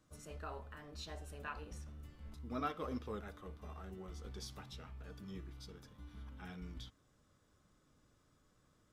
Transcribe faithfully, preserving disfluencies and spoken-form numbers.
the same goal and shares the same values. When I got employed at COPA, I was a dispatcher at the Newbury facility, and